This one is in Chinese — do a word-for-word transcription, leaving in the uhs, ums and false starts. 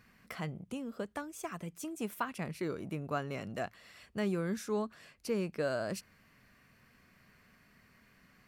肯定和当下的经济发展是有一定关联的。那有人说这个